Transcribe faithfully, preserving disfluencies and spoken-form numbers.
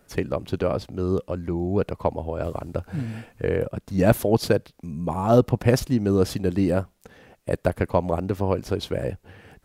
talt om til dørs med at love, at der kommer højere renter. Mm. Øh, og de er fortsat meget påpasselige med at signalere, at der kan komme renteforhøjelser i Sverige.